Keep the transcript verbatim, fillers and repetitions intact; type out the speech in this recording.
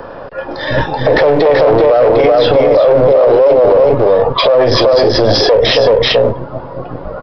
Codec about the open closes this section.